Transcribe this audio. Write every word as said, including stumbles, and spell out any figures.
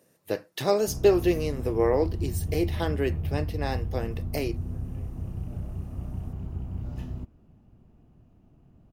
The tallest building in the world is eight hundred twenty-nine point eight